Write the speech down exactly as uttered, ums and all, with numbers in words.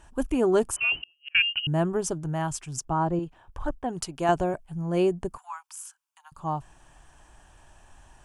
With the elixir, members of the master's body put them together and laid the corpse in a coffin.